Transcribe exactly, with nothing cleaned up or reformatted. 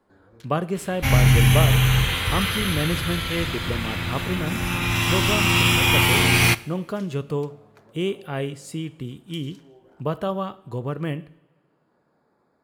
ᱵᱟᱨᱜᱮᱥᱟᱭ ᱵᱟᱨᱜᱮᱞ ᱵᱟᱨ ᱟᱢᱠᱤ ᱢᱮᱱᱮᱡᱢᱮᱱᱴ ᱨᱮ ᱰᱤᱯᱞᱳᱢᱟ ᱫᱷᱟᱯ ᱨᱮᱱᱟᱜ ᱯᱨᱳᱜᱨᱟᱢ ᱚᱯᱷᱟᱨ ᱠᱟᱛᱮ ᱱᱚᱝᱠᱟᱱ ᱡᱷᱚᱛᱚ ᱮ ᱟᱭ ᱥᱤ ᱴᱤ ᱤ ᱵᱟᱛᱟᱣᱟᱜ ᱜᱚᱵᱷᱚᱨᱢᱮᱱᱴ